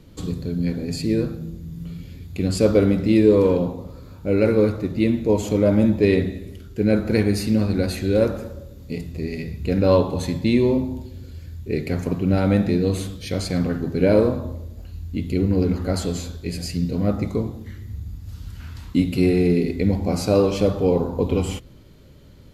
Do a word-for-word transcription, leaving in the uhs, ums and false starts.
Estoy muy agradecido que nos ha permitido a lo largo de este tiempo solamente tener tres vecinos de la ciudad este, que han dado positivo, eh, que afortunadamente dos ya se han recuperado y que uno de los casos es asintomático y que hemos pasado ya por otros